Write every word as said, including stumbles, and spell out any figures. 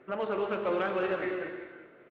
Damos saludos hasta Durango, dígame.